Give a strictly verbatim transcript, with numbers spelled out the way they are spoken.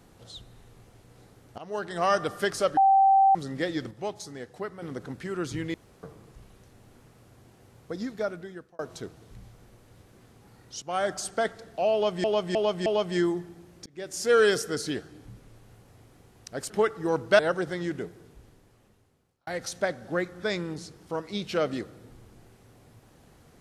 I'm working hard to fix up your and get you the books and the equipment and the computers you need. But you've got to do your part too. So I expect all of you, all of you, all of you, all of you to get serious this year. I put your best in everything you do. I expect great things from each of you.